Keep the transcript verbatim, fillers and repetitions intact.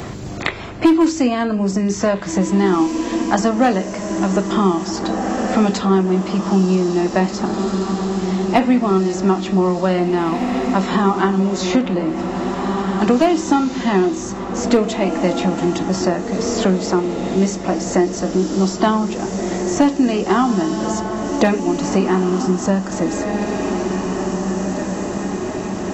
People see animals in circuses now as a relic of the past, from a time when people knew no better. Everyone is much more aware now of how animals should live, and although some parents still take their children to the circus through some misplaced sense of nostalgia, certainly our members don't want to see animals in circuses.